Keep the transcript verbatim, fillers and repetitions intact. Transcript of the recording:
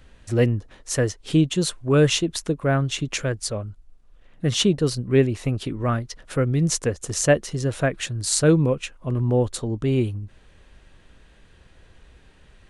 Lind says he just worships the ground she treads on, and she doesn't really think it right for a minster to set his affections so much on a mortal being.